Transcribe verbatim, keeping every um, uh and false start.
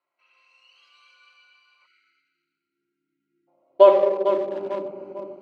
Look, look, look, look.